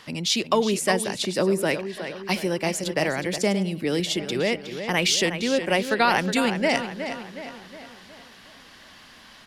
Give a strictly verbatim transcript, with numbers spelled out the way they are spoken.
And she always she says always that. She's always, always, always like, I feel like I have such a better understanding. You really should do it. And I should do it, but I forgot I'm doing this.